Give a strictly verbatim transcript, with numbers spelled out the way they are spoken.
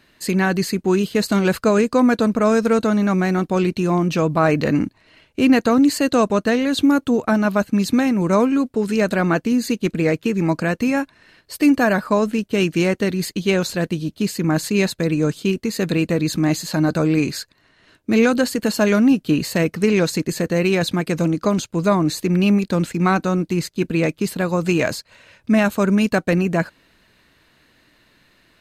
Συνάντηση που είχε στον Λευκό Οίκο με τον πρόεδρο των Ηνωμένων Πολιτειών Τζο Μπάιντεν. Είναι, τόνισε, το αποτέλεσμα του αναβαθμισμένου ρόλου που διαδραματίζει η Κυπριακή Δημοκρατία στην ταραχώδη και ιδιαίτερης γεωστρατηγικής σημασίας περιοχή της ευρύτερης Μέσης Ανατολής. Μιλώντας στη Θεσσαλονίκη σε εκδήλωση της Εταιρείας Μακεδονικών Σπουδών στη μνήμη των θυμάτων της Κυπριακής Τραγωδίας με αφορμή τα πενήντα